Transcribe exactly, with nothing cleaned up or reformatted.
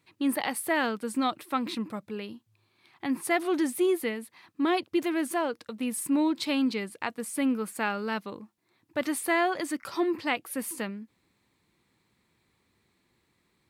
means that a cell does not function properly, and several diseases might be the result of these small changes at the single-cell level. But a cell is a complex system.